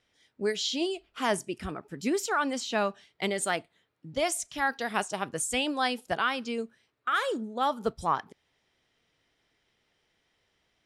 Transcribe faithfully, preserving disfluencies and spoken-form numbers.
where she has become a producer on this show and is like, this character has to have the same life that I do. I love the plot.